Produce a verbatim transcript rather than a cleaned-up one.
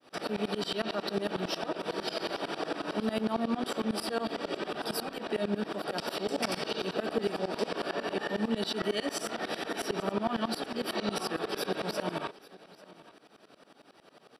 privilégier un partenaire de choix. On a énormément de fournisseurs qui sont des P M E pour Carrefour, et pas que les gros groupes. Et pour nous, la G D S, c'est vraiment l'ensemble des fournisseurs qui sont concernés.